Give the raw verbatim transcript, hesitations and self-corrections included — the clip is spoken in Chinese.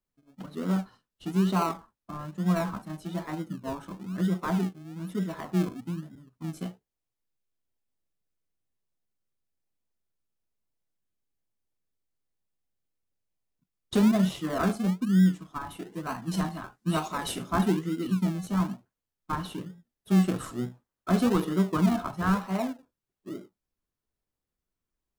我觉得实际上，嗯、呃，中国人好像其实还是挺保守的，而且滑雪的运动确实还是有一定的那个风险。真的是，而且不仅仅是滑雪，对吧？你想想，你要滑雪，滑雪就是一个一天的项目，滑雪、租雪服，而且我觉得国内好像还，